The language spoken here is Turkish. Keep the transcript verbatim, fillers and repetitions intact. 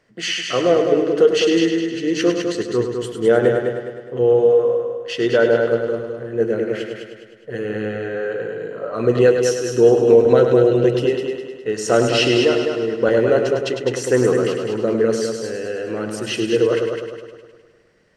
Ama bunda tabii şey, şeyi çok yüksek dostum. Yani o şeyle alakalı ne derler? Ee, ameliyat doğum, normal doğumdaki e, sancı şeyini e, bayanlar çok çekmek istemiyorlar. Oradan biraz e, maalesef şeyleri var.